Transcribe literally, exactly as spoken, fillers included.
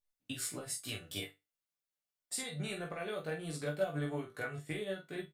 и сластинки. Все дни напролет они изготавливают конфеты,